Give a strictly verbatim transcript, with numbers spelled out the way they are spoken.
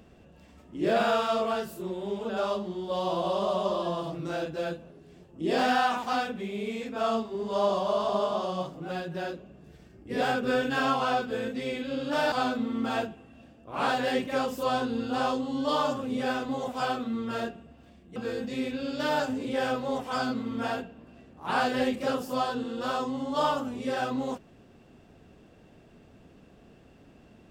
يا رسول الله مدد، يا حبيب الله مدد، يا ابن عبد الله محمد، عليك صلى الله يا محمد، يا عبد الله يا محمد، عليك صلى الله يا محمد.